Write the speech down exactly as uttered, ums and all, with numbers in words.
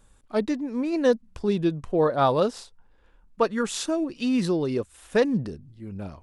"I didn't mean it," pleaded poor Alice. "But you're so easily offended, you know."